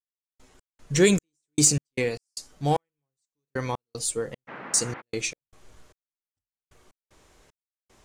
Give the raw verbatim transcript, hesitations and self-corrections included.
During these recent years, more and more scooter models were introduced in Malaysia.